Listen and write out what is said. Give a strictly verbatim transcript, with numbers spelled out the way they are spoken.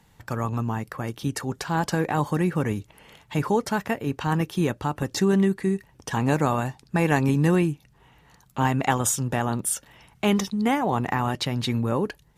Karonga mai koe ki tō tātou au horihori, hei hōtaka e pānaki a Papa Tuanuku, Tangaroa, me rangi nui. I'm Alison Ballance, and now on Our Changing World,